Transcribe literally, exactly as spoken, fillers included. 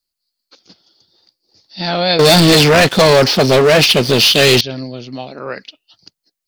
However, his record for the rest of the season was moderate.